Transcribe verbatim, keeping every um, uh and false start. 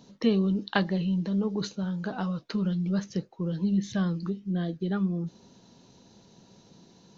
Ntewe agahinda no gusanga abaturanyi basekura nk'ibisanzwe nagera mu nzu